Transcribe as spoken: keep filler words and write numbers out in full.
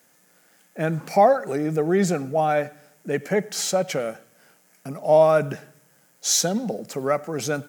And partly the reason why they picked such a, an odd symbol to represent